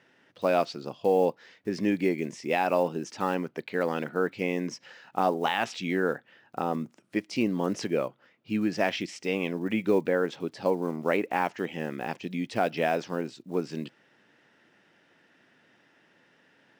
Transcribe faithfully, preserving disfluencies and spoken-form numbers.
playoffs as a whole, his new gig in Seattle, his time with the Carolina Hurricanes. Uh, last year, um, fifteen months ago, he was actually staying in Rudy Gobert's hotel room right after him, after the Utah Jazz was, was in